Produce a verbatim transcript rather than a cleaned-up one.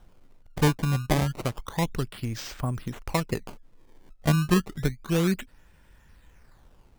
taking a bunch of copper keys from his pocket, and did the great